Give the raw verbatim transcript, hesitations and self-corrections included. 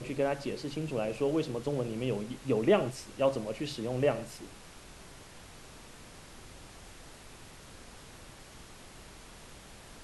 去跟他解释清楚来说，为什么中文里面有有量词，要怎么去使用量词。